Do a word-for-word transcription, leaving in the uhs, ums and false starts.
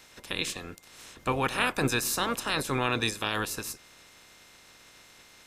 application. But what happens is sometimes when one of these viruses